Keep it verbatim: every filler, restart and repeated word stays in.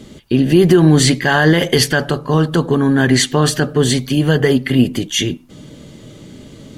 Il video musicale è stato accolto con una risposta positiva dai critici.